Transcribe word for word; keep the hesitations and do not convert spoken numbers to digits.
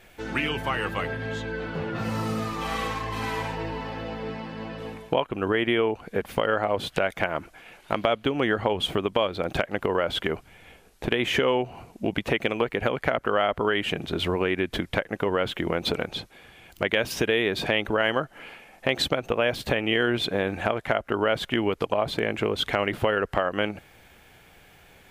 Real firefighters. Welcome to radio at firehouse dot com. I'm Bob Duma, your host for The Buzz on Technical Rescue. Today's show will be taking a look at helicopter operations as related to technical rescue incidents. My guest today is Hank Reimer. Hank spent the last ten years in helicopter rescue with the Los Angeles County Fire Department.